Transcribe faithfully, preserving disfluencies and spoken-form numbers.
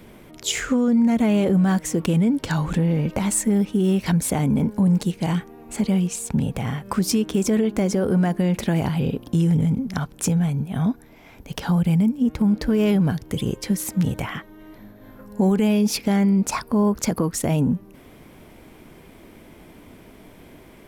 추운 나라의 음악 속에는 겨울을 따스히 감싸안는 온기가 서려 있습니다. 굳이 계절을 따져 음악을 들어야 할 이유는 없지만요. 네, 겨울에는 이 동토의 음악들이 좋습니다. 오랜 시간 차곡차곡 쌓인